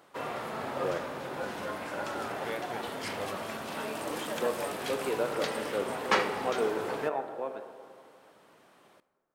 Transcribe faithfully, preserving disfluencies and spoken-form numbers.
Ouais. Ok, d'accord. Moi, le faire en trois, vas-y.